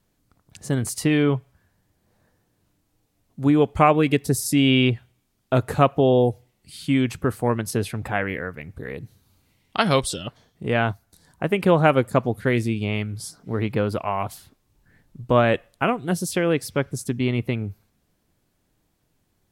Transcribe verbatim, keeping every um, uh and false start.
Sentence two, we will probably get to see a couple huge performances from Kyrie Irving, period. I hope so. Yeah. I think he'll have a couple crazy games where he goes off, but I don't necessarily expect this to be anything